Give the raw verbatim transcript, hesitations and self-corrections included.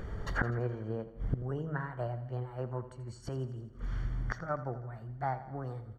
permitted it, we might have been able to see the trouble way back when.